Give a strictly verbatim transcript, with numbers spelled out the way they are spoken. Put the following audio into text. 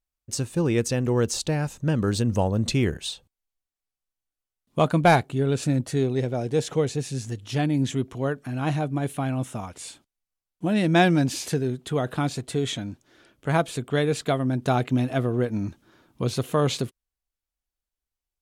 its affiliates and or its staff, members, and volunteers. Welcome back. You're listening to Lehigh Valley Discourse. This is the Jennings Report, and I have my final thoughts. One of the amendments to the to our Constitution, perhaps the greatest government document ever written, was the first of